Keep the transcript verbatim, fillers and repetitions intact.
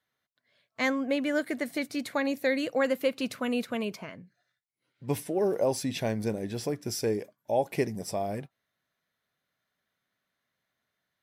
And maybe look at the fifty twenty thirty or the fifty twenty twenty ten. Before Elsie chimes in, I'd just like to say, all kidding aside,